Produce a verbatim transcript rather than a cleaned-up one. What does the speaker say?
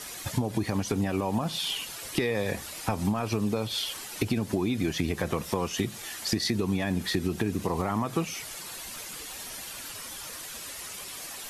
βαθμό που είχαμε στο μυαλό μας και θαυμάζοντας εκείνο που ο ίδιος είχε κατορθώσει στη σύντομη άνοιξη του τρίτου προγράμματος,